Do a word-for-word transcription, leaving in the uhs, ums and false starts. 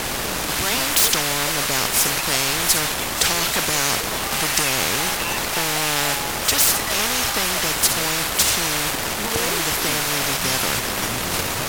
brainstorm about some things or talk about the day or just anything that's going to bring the family together.